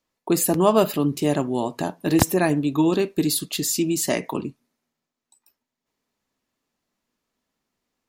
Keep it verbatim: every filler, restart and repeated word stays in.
Questa nuova frontiera vuota resterà in vigore per i successivi secoli.